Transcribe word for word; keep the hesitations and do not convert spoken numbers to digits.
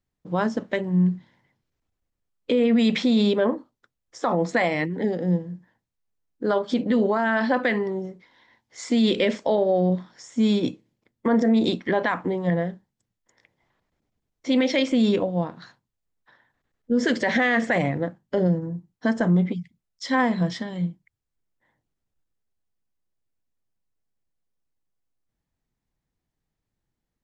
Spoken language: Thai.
ว่าจะเป็น เอ วี พี มั้งสองแสนเออเออเราคิดดูว่าถ้าเป็น ซี เอฟ โอ C มันจะมีอีกระดับหนึ่งอะนะที่ไม่ใช่ ซี อี โอ อะรู้สึกจะห้าแสนอะเออถ้าจำไม่ผิดใช่ค่ะใช่